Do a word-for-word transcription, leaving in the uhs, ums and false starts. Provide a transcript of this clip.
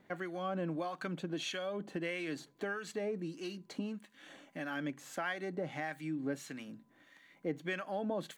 Everyone, and welcome to the show. Today is Thursday the eighteenth, and I'm excited to have you listening. It's been almost